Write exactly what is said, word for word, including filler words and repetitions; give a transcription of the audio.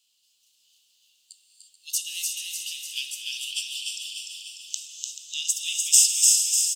Well, today's